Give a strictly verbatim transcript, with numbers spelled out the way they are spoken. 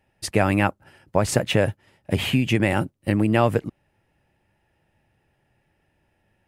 It's going up by such a, a huge amount, and we know of it